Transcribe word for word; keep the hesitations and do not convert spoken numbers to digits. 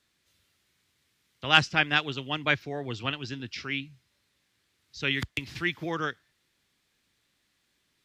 The last time that was a one by four was when it was in the tree. So you're getting three-quarter